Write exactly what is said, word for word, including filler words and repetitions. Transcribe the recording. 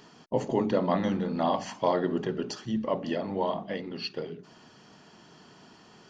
Aufgrund der mangelnden Nachfrage wird der Betrieb ab Januar eingestellt.